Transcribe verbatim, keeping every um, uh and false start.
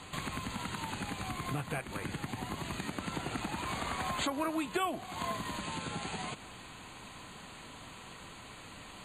Not that way. So what do we do?